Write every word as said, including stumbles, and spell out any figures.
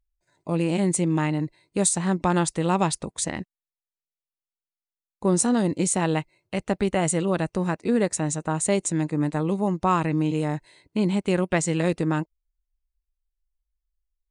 oli ensimmäinen, jossa hän panosti lavastukseen. Kun sanoin isälle, että pitäisi luoda tuhatyhdeksänsataaseitsemänkymmentäluvun baarimiljöö, niin heti rupesi löytymään